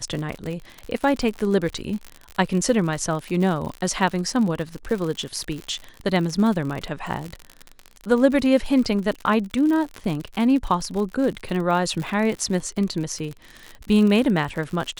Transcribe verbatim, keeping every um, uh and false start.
Master Knightley, if I take the liberty, I consider myself, you know, as having somewhat of the privilege of speech that Emma's mother might have had, the liberty of hinting that I do not think any possible good can arise from Harriet Smith's intimacy being made a matter of much